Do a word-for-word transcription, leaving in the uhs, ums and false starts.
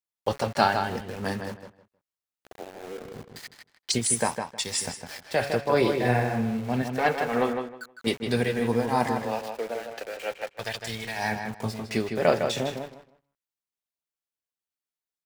ottanta anni ovviamente. Ci sta, ci sta. Certo, poi ehm, onestamente non lo dovrei recuperarlo assolutamente per, per poter dire qualcosa in più, però sinceramente